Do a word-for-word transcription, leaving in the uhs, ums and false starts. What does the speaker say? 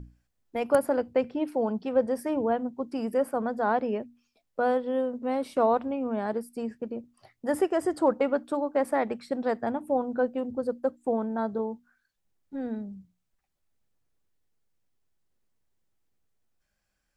मेरे को ऐसा लगता है कि फोन की वजह से ही हुआ है। मेरे को चीजें समझ आ रही है, पर मैं श्योर नहीं हूँ यार इस चीज के लिए। जैसे कैसे छोटे बच्चों को कैसा एडिक्शन रहता है ना फोन का, कि उनको जब तक फोन ना दो। हम्म।